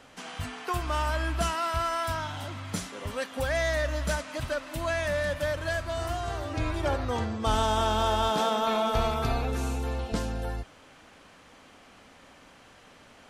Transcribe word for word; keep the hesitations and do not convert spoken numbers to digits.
Tu maldad, pero recuerda que te puede remorir a no más.